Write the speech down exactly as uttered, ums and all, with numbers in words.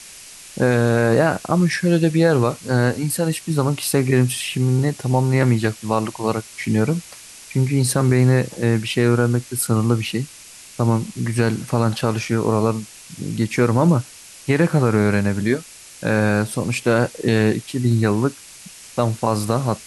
Ee, Ya ama şöyle de bir yer var. Ee, insan hiçbir zaman kişisel gelişimini tamamlayamayacak bir varlık olarak düşünüyorum. Çünkü insan beyni e, bir şey öğrenmekte sınırlı bir şey. Tamam, güzel falan çalışıyor, oralar geçiyorum ama yere kadar öğrenebiliyor. Ee, sonuçta e, iki bin yıllıktan fazla,